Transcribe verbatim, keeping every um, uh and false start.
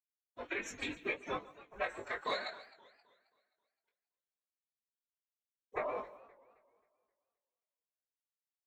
La Coca-Cola.